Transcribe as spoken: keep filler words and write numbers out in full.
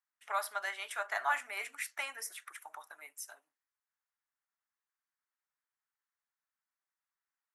próxima da gente, ou até nós mesmos, tendo esse tipo de comportamento, sabe?